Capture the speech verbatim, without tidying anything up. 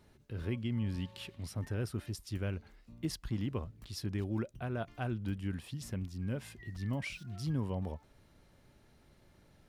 Reggae Music. On s'intéresse au festival Esprit Libre qui se déroule à la Halle de Dieulefit samedi neuf et dimanche dix novembre.